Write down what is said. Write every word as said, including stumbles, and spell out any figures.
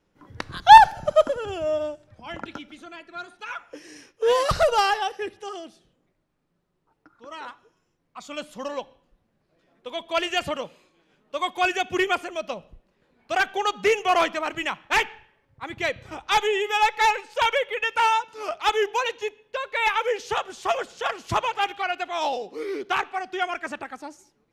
পয়েন্টে কি পিছনে আইতে পারছ না? ও ভাই আমি দোষ। তোরা আসলে ছোট লোক, তোকে কলিজা ছোট, তোকে কলিজা পুরি মাছের মতো, তোরা কোনো দিন বড় হইতে পারবি না। এই আমি কে? আমি এলাকার সাবেক নেতা। আমি বলেছি তোকে আমি সব সমস্যার সমাধান করে দেব, তারপরে তুই আমার কাছে টাকা চাস।